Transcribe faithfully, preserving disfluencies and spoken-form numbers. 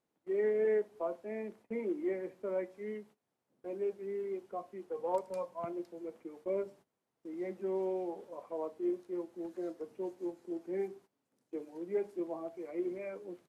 ये बातें थी, ये इस तरह की पहले भी काफ़ी दबाव था अफगान हुकूमत के ऊपर। तो ये जो ख़वातीन के हुकूक हैं, बच्चों के हुकूक हैं, जमहूरियत जो वहाँ पे आई है उस